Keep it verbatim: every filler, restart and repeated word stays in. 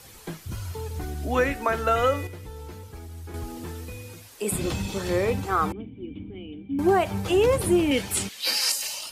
Wait, my love. Is it a bird? Um, what is it?